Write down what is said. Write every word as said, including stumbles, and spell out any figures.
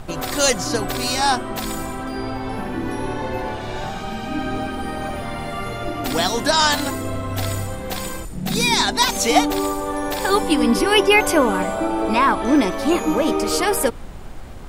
Be good, Sophia. Well done. Yeah, that's it. Hope you enjoyed your tour. Now Una can't wait to show Sophia.